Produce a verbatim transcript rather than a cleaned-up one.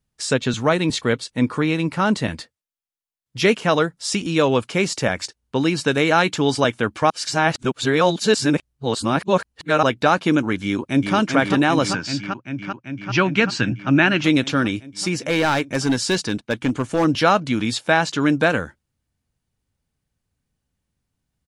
such as writing scripts and creating content. Jake Heller, C E O of Casetext, believes that A I tools like their process like document review and contract analysis. Joe Gibson, a managing attorney, sees A I as an assistant that can perform job duties faster and better.